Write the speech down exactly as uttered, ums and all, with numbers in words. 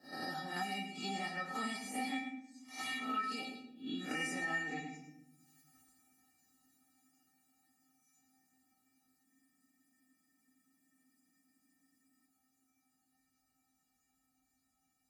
Una mentira, no puede ser. Porque impresionante.